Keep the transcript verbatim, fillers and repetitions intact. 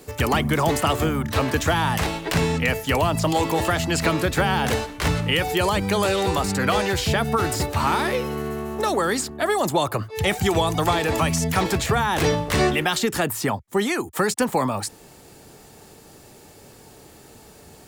If you like good home-style food, come to Trad. If you want some local freshness, come to Trad. If you like a little mustard on your shepherd's pie, no worries, everyone's welcome. If you want the right advice, come to Trad. Les marchés tradition, for you, first and foremost.